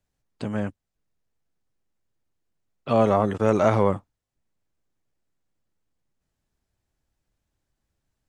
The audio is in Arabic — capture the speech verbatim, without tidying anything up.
تمام. اه، لو اللي فيها القهوة.